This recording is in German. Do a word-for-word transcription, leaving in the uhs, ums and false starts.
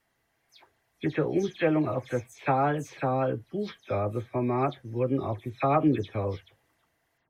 Mit der Umstellung auf das Zahl-Zahl-Buchstabe-Format wurden auch die Farben getauscht.